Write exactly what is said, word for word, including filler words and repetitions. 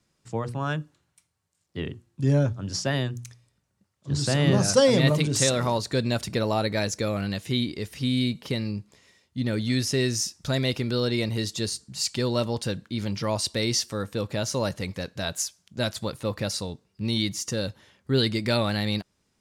fourth line, dude. Yeah. I'm just saying. Just, I'm just saying. I'm not saying. I, mean, I think Taylor saying. Hall's good enough to get a lot of guys going, and if he if he can, you know, use his playmaking ability and his just skill level to even draw space for Phil Kessel, I think that that's that's what Phil Kessel needs to really get going. I mean,